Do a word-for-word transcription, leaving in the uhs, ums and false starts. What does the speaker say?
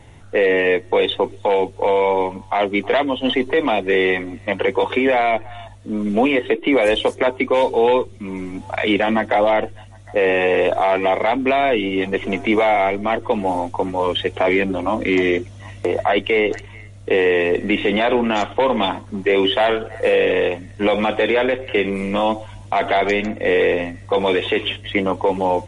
eh, pues o, o, o arbitramos un sistema de recogida muy efectiva de esos plásticos o mm, irán a acabar eh, a la Rambla y en definitiva al mar como, como se está viendo, ¿no? Y eh, hay que eh, diseñar una forma de usar eh, los materiales que no acaben eh, como desechos, sino como